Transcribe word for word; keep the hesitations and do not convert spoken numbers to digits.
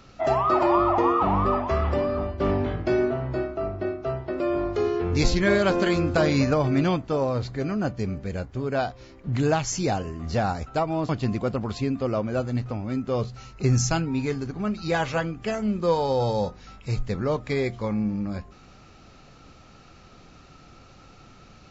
diecinueve horas treinta y dos minutos, con una temperatura glacial ya. Estamos ochenta y cuatro por ciento la humedad en estos momentos en San Miguel de Tucumán, y arrancando este bloque con